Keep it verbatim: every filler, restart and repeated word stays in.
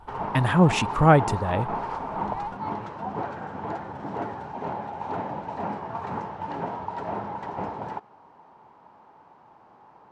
And how she cried today.